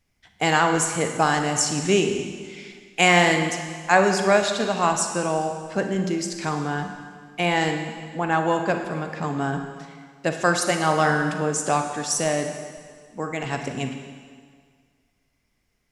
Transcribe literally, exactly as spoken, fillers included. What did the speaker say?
and I was hit by an S U V. And I was rushed to the hospital, put in induced coma, and when I woke up from a coma, the first thing I learned was doctor said, we're gonna have to amputate.